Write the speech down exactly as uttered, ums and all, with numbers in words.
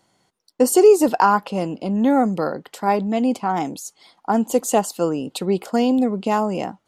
The cities of Aachen and Nuremberg tried many times, unsuccessfully, to reclaim the regalia.